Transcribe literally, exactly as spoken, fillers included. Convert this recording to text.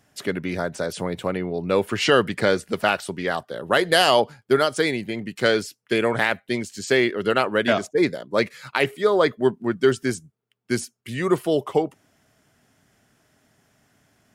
it's going to be hindsight twenty twenty. We'll know for sure because the facts will be out there. Right now, they're not saying anything because they don't have things to say or they're not ready yeah. to say them. Like, I feel like we're, we're there's this this beautiful cope